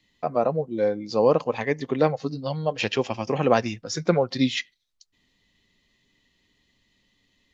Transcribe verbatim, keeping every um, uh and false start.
اما رموا ال- الزوارق والحاجات دي كلها المفروض ان هم مش هتشوفها، فهتروح اللي بعديها، بس انت ما قلتليش.